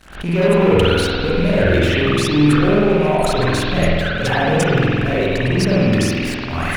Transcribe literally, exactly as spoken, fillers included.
He gave orders that Mary should receive all the marks of respect that had already been paid to his own deceased wife.